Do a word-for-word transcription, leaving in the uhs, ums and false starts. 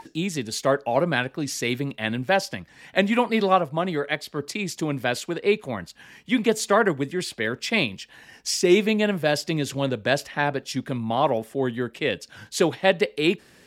easy to start automatically saving and investing. And you don't need a lot of money or expertise to invest with Acorns. You can get started with your spare change. Saving and investing is one of the best habits you can model for your kids. So head to Acorns.